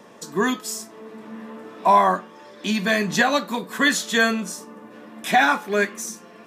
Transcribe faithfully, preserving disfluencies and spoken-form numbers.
groups are evangelical Christians, Catholics,